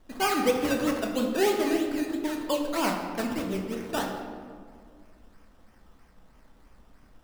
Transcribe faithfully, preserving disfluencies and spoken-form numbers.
The sound that you group of the ordinary computers on Earth completely discussed.